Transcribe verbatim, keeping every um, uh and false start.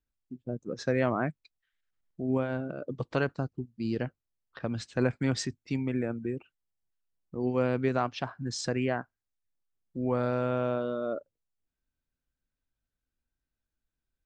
فهتبقى سريعة معاك. والبطارية بتاعته كبيرة، خمسة آلاف ومية وستين ملي أمبير، وبيدعم شحن السريع. و